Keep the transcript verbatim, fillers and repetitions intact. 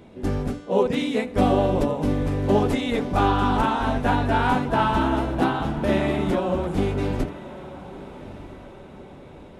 O di engkau, o di pada data.